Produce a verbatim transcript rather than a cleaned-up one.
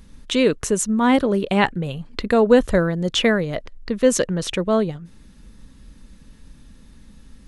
Jukes is mightily at me to go with her in the chariot to visit Mister William.